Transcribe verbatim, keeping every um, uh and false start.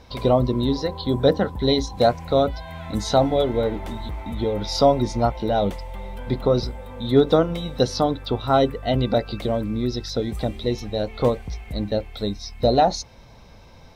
background music, you better place that cut in somewhere where your song is not loud, because you don't need the song to hide any background music, so you can place that cut in that place. The last